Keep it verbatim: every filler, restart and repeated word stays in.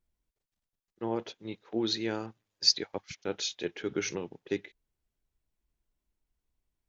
Nord-Nikosia ist die Hauptstadt der türkischen Republik.